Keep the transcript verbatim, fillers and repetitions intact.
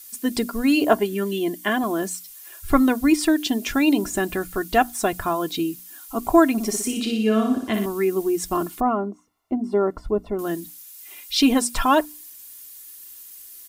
the degree of a Jungian analyst from the Research and Training Center for Depth Psychology, according to C G Jung and Marie-Louise von Franz in Zurich, Switzerland. She has taught